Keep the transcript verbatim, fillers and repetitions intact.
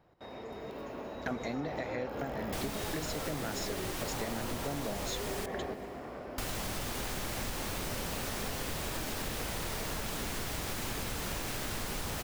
Am Ende erhält man eine dickflüssige Masse, aus der man die Bonbons formt.